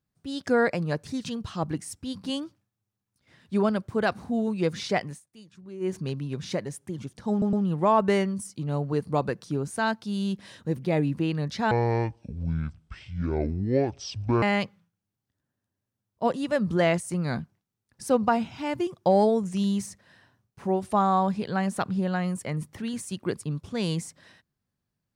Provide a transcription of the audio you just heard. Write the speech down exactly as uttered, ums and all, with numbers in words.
speaker and you're teaching public speaking, you want to put up who you have shared the stage with. Maybe you've shared the stage with Tony Robbins, you know, with Robert Kiyosaki, with Gary Vaynerchuk, with Pierre Watsbeck, or even Blair Singer. So by having all these profile, headlines, sub-headlines, and three secrets in place,